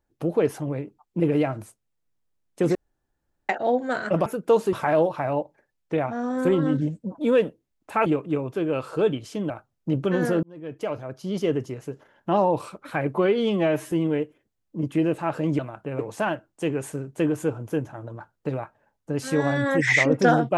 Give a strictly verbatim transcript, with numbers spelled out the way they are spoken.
不会成为那个样子，就是海鸥嘛，呃，不，这都是海鸥，海鸥，对啊，啊所以你你因为它有有这个合理性的，你不能说那个教条机械的解释。嗯、然后海龟应该是因为你觉得它很友嘛，对吧？友善，这个是这个是很正常的嘛，对吧？都希望自己找到自己